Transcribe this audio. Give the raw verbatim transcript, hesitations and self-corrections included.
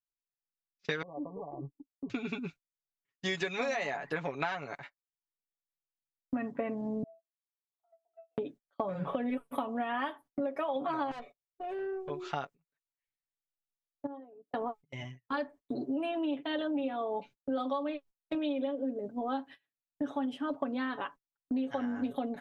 ใช้เวลาตั้งนานยืนจนเมื่อยอ่ะจนผมนั่งอ่ะมันเป็นของคนมีความรักแล้วก็อกหักอกหักใช่แต่ว่านี่มีแค่เรื่องเดียวแล้วก็ไม่ไม่มีเรื่องอื่นเลยเพราะว่าคือคนชอบคนยากอ่ะมีคนมีคน